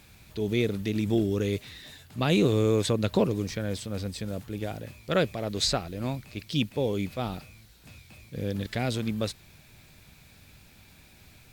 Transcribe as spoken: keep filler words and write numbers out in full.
verde livore, ma io sono d'accordo che non c'è nessuna sanzione da applicare, però è paradossale, no? Che chi poi fa eh, nel caso di Bastoni